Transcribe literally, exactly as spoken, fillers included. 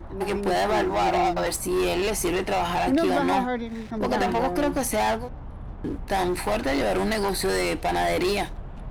que pueda evaluar a ver si él le sirve trabajar aquí o no, porque tampoco creo que sea algo tan fuerte llevar un negocio de panadería.